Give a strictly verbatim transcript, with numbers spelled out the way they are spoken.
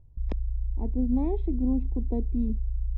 а ты знаешь игрушку топи